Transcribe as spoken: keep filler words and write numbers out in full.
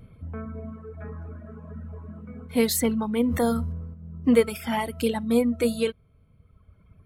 Es el momento de dejar que la mente y el